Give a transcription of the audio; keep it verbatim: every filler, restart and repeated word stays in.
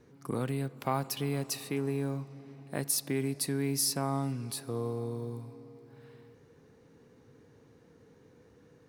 Gloria Patri et Filio et Spiritui Sancto.